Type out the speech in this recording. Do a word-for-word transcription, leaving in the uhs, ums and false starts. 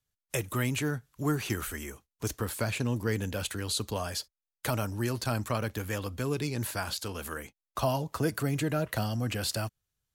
At Grainger, we're here for you with professional-grade industrial supplies. Count on real-time product availability and fast delivery. Call, click Grainger dot com, or just stop